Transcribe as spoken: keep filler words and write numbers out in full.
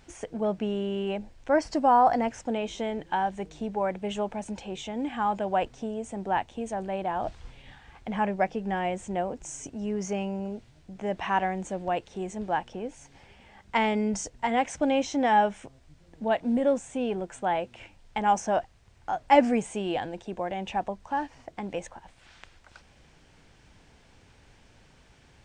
will be, first of all, an explanation of the keyboard visual presentation, how the white keys and black keys are laid out, and how to recognize notes using the patterns of white keys and black keys, and an explanation of what middle C looks like, and also uh, every C on the keyboard, and treble clef and bass clef.